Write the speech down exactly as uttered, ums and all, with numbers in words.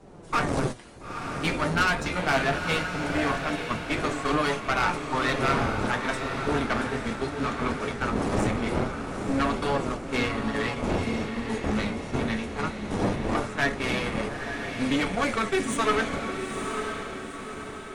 Y pues nada, chicos, la verdad es que este vídeo bastante cortito, solo es para poder dar las gracias públicamente en YouTube, no solo por Instagram, porque sé que no todos los que me ven me tienen Instagram. O sea que un vídeo muy cortito solamente.